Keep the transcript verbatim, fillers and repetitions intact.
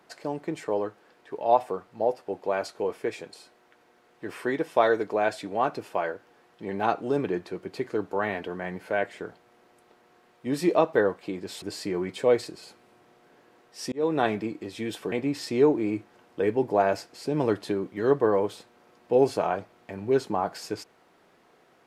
kiln controller to offer multiple glass coefficients. You're free to fire the glass you want to fire, and you're not limited to a particular brand or manufacturer. Use the up arrow key to see the C O E choices. C O ninety is used for ninety C O E labeled glass similar to Uroboros, Bullseye, and Wismach systems.